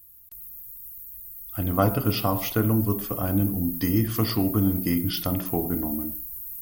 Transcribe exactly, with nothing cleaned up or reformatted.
Eine weitere Scharfstellung wird für einen um "d" verschobenen Gegenstand vorgenommen.